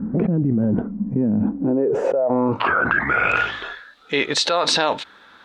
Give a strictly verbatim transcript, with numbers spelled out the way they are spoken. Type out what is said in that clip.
Candyman. Yeah, and it's... Um, Candyman. It, it starts out